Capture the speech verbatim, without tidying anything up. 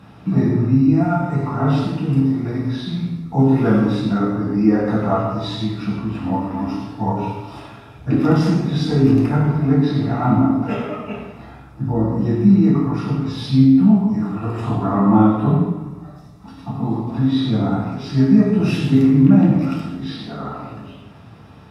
Η παιδεία εκφράστηκε με τη λέξη, ό,τι λέμε σήμερα παιδεία, κατάρτιση, εξοπλισμός, γνωστικός. Εκφράστηκε στα ελληνικά με τη λέξη γράμματα. Λοιπόν, γιατί η εκπροσώπησή του, η εκπροσώπηση των γραμμάτων, από τρεις ιεράρχες, γιατί από το συγκεκριμένο